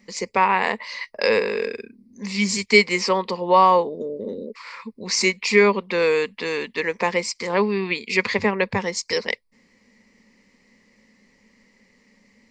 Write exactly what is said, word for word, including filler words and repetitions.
C'est pas euh, visiter des endroits où, où c'est dur de, de, de ne pas respirer. Oui, oui, oui, je préfère ne pas respirer.